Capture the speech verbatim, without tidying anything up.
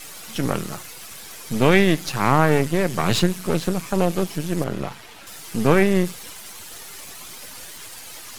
주지 말라. 너희 자아에게 마실 것을 하나도 주지 말라. 너희